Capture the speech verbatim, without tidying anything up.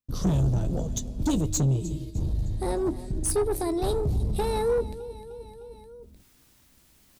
Crown I want. Give it to me. Um, Super Funling, help!